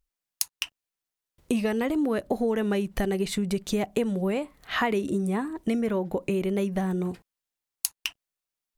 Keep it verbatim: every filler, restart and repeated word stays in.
Igana rĩmwe ũhũre maita na gĩcunjĩ kĩa ĩmwe harĩ inya nĩ mĩrongo ĩrĩ na ithano.